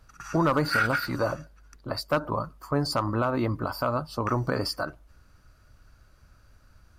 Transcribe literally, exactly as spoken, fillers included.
Una vez en la ciudad, la estatua fue ensamblada y emplazada sobre un pedestal.